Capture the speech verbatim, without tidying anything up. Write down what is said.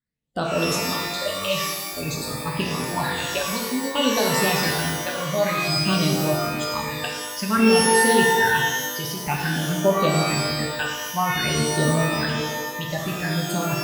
tai poliisimakseen, niin poliisit on väkivallan uhreja. Ja paljon tällaisia asioita, mitä on horjunut hänen luottamustaan. Se varmaan selittää siis sitä, että hän on kokenut, että valtaeliitti on ollut, mikä pitää nyt saada